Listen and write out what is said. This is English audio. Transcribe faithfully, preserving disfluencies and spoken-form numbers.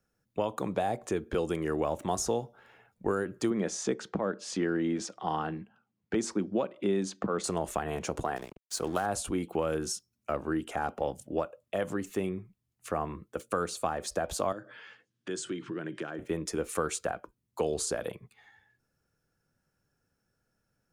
Welcome back to Building Your Wealth Muscle. We're doing a six-part series on basically what is personal financial planning. So last week was a recap of what everything from the first five steps are. This week, we're going to dive into the first step, goal setting.